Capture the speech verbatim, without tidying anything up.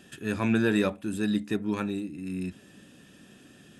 e, hamleler yaptı. Özellikle bu hani e,